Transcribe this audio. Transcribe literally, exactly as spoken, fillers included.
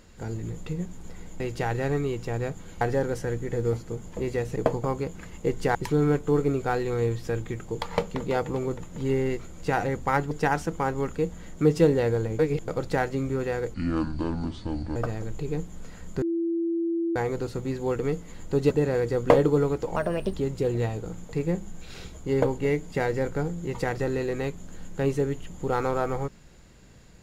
डाल देना, ठीक है। ये चार्जर है ना, ये चार्जर चार्जर का सर्किट है दोस्तों। ये जैसे खोखोगे ये चार, इसमें मैं तोड़ के निकाल लिया हूँ ये सर्किट को, क्योंकि आप लोगों को ये चार पाँच चार से पाँच वोल्ट के में चल जाएगा लाइट, और चार्जिंग भी हो जाएगा, ये अंदर में सब हो जाएगा, ठीक है। तो आएंगे दो सौ बीस वोल्ट में, तो जलते रहेगा। जब लाइट बोलोगे तो ऑटोमेटिक ये जल जाएगा, ठीक है। ये हो गया एक चार्जर का। ये चार्जर ले लेना है कहीं से भी, पुराना वराना हो